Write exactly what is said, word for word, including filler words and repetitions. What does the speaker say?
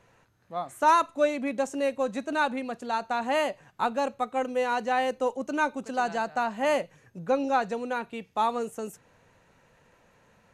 सांप कोई भी डसने को जितना भी मचलाता है, अगर पकड़ में आ जाए तो उतना कुचला जाता है। गंगा जमुना की पावन संस्कृति